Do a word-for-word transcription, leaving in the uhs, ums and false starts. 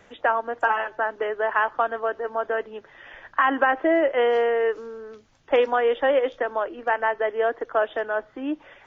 هجدهم فرزند به ازای هر خانواده ما داریم. البته پیمایش‌های اجتماعی و نظریات کارشناسی